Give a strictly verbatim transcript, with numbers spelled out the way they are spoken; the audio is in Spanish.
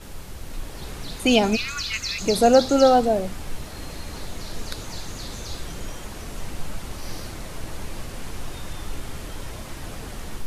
Sí, a mí que solo tú lo vas a ver.